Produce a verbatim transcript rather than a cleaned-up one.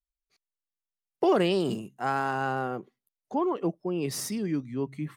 Porém, a... quando eu conheci o Yu-Gi-Oh! Que